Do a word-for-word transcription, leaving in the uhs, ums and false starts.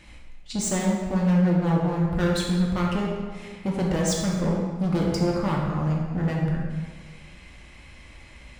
she said, pulling out her well-worn purse from her pocket. If it does sprinkle, you get into a car, Holly, remember.